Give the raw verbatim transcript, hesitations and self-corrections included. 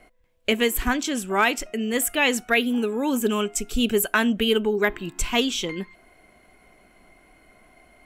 If his hunch is right, and this guy is breaking the rules in order to keep his unbeatable reputation,